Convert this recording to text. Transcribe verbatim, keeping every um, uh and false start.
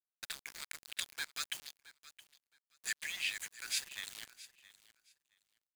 même pas tout, même pas tout. Et puis j'ai vu passer les livres.